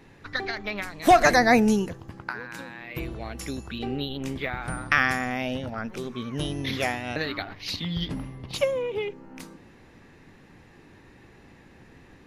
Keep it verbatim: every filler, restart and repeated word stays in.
I want to be ninja. I want to be ninja. There you go.